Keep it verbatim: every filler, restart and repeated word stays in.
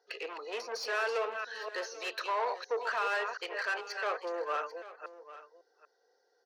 im Riesenslalom des Vitron-Pokals in Kranjska Gora.